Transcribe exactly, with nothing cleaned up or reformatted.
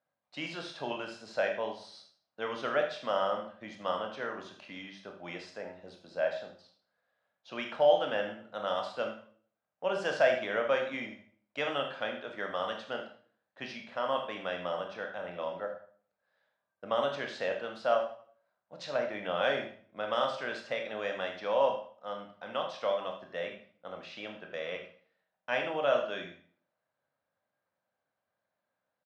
Jesus told his disciples, "There was a rich man whose manager was accused of wasting his possessions. So he called him in and asked him, 'What is this I hear about you? Give an account of your management, because you cannot be my manager any longer.' The manager said to himself, 'What shall I do now? My master has taken away my job, and I'm not strong enough to dig, and I'm ashamed to beg. I know what I'll do.